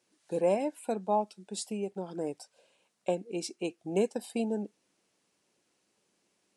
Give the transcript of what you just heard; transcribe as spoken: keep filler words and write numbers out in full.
Brêfferbod bestiet noch net en is ek net te finen yn it Frysk.